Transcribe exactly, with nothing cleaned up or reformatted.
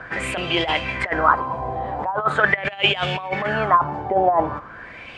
sembilan Januari. Kalau saudara yang mau menginap dengan